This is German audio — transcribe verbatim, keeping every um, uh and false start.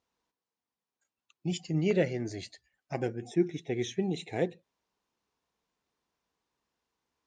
Nicht in jeder Hinsicht, aber bezüglich der Geschwindigkeit?